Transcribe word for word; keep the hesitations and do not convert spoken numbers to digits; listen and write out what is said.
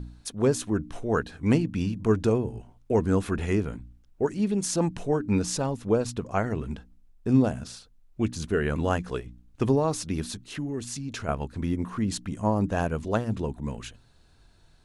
Its westward port may be Bordeaux or Milford Haven, or even some port in the southwest of Ireland, unless, which is very unlikely, the velocity of secure sea travel can be increased beyond that of land locomotion.